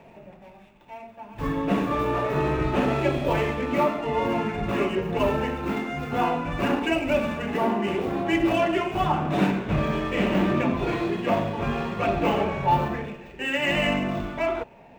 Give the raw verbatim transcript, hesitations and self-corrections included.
You can play with your food till you go with now. You can mess with your meal before you march. You can play with your food, but don't fall it in.